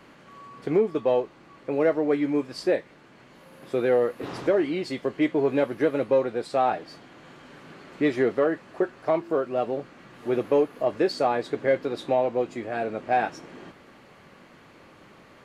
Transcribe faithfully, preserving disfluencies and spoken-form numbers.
to move the boat in whatever way you move the stick. So there are, it's very easy for people who have never driven a boat of this size. Gives you a very quick comfort level with a boat of this size compared to the smaller boats you've had in the past.